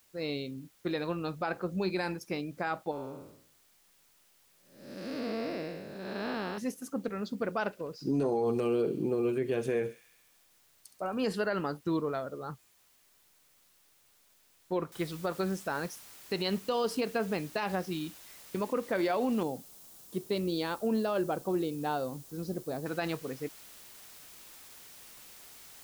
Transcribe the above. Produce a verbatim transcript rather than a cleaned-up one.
eh, peleando con unos barcos muy grandes que hay en cada puerto. Estas contra unos super barcos. No, no, lo- no lo llegué a hacer. Para mí eso era lo más duro, la verdad. Porque esos barcos estaban, ex- tenían todas ciertas ventajas y yo me acuerdo que había uno que tenía un lado del barco blindado, entonces no se le podía hacer daño por ese.